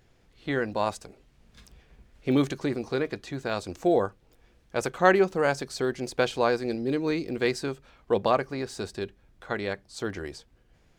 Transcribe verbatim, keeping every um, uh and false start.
here in Boston. He moved to Cleveland Clinic in two thousand four as a cardiothoracic surgeon specializing in minimally invasive, robotically assisted cardiac surgeries.